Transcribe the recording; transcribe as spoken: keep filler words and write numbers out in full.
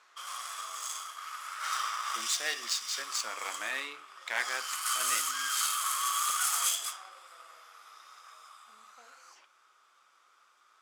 Consells sense remei, caga't en ells.